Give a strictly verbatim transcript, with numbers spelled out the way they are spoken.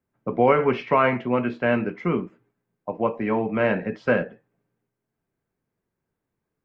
The boy was trying to understand the truth of what the old man had said.